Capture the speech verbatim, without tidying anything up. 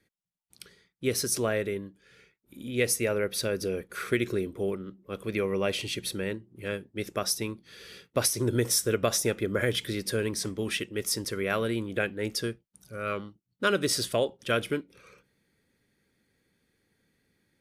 Yes, it's layered in. Yes, the other episodes are critically important, like with your relationships, man, you know, myth busting, busting the myths that are busting up your marriage because you're turning some bullshit myths into reality and you don't need to. Um, none of this is fault, judgment.